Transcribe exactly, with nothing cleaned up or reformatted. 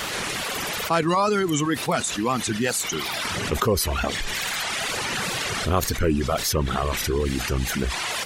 I'd rather it was a request you answered yes to. Of course I'll help. I have to pay you back somehow after all you've done for me.